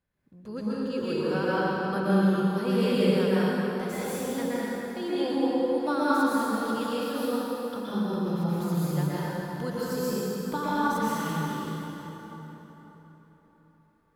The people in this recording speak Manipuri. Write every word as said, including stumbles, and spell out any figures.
ꯚꯨꯠꯀꯤ ꯑꯣꯏꯕ ꯃꯃꯤ ꯀꯨꯝꯍꯩ ꯑꯃꯅ ꯇꯁꯦꯡꯅ ꯑꯩꯕꯨ ꯍꯨꯃꯥꯡ ꯁꯧꯍꯟꯈꯤ ꯑꯃꯁꯨꯡ ꯑꯃꯝꯕ ꯃꯐꯝꯁꯤꯡꯗ ꯚꯨꯠꯁꯤꯡ ꯄꯥꯛꯅ ꯁꯥꯍꯟꯈꯤ꯫